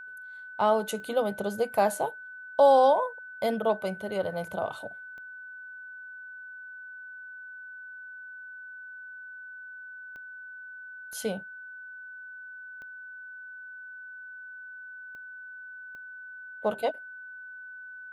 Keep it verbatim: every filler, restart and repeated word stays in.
a ocho kilómetros de casa o en ropa interior en el trabajo. Sí, ¿por qué?